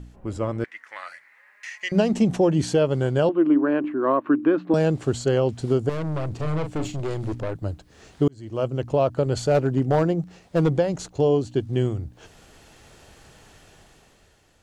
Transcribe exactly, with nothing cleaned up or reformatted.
was on the decline. In nineteen forty-seven, an elderly rancher offered this land for sale to the then Montana Fish and Game Department. It was eleven o'clock on a Saturday morning, and the banks closed at noon.